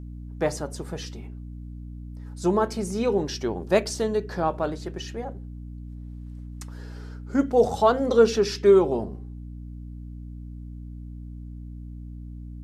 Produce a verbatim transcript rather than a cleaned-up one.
besser zu verstehen. Somatisierungsstörung, wechselnde körperliche Beschwerden. Hypochondrische Störung.